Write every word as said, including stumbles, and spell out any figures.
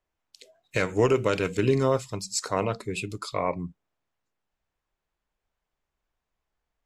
Er wurde bei der Villinger Franziskanerkirche begraben.